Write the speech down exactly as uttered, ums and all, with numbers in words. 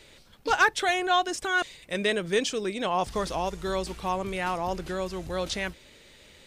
Well, I trained all this time. And then eventually, you know, of course, all the girls were calling me out. All the girls were world champions.